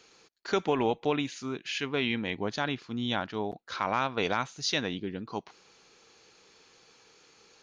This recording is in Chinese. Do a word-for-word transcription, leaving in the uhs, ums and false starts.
科博罗波利斯是位于美国加利福尼亚州卡拉韦拉斯县的一个人口普查指定地区。